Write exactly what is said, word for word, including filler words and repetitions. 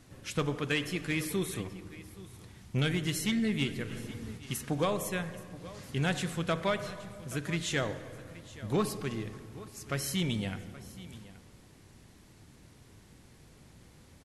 чтобы подойти к Иисусу, но, видя сильный ветер, испугался и, начав утопать, закричал: «Господи, спаси меня!»